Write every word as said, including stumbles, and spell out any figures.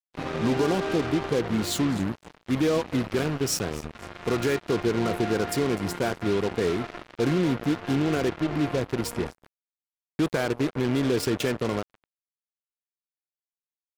L'Ugonotto Duca di Sully ideò il Grand Dessin, progetto per una federazione di stati europei riuniti in una repubblica cristiana. Più tardi, nel milleseicentonovantatré,